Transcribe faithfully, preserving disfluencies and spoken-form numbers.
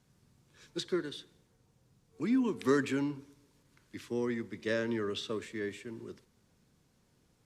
Miss Curtis, were you a virgin before you began your association with